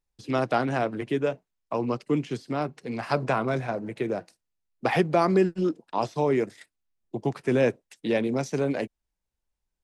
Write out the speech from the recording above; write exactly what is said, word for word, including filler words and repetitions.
سمعت عنها قبل كده او ما تكونش سمعت ان حد عملها قبل كده. بحب اعمل عصاير وكوكتيلات، يعني مثلا